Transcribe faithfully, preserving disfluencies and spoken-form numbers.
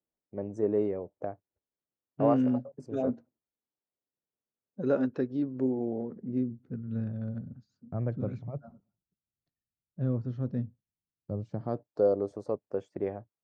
منزلية وبتاع، هو عشان إمم، بس مش فعلًا. أكتر. لأ أنت جيب و جيب ال عندك اسمه ترشيحات؟ أيوه ترشيحات إيه؟ ترشيحات لصوصات أشتريها.